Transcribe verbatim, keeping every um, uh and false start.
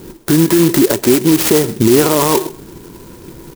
bündeln die Ergebnisse mehrerer